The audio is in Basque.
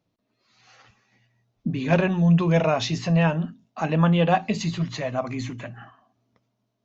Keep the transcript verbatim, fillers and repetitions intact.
Bigarren Mundu Gerra hasi zenean, Alemaniara ez itzultzea erabaki zuten.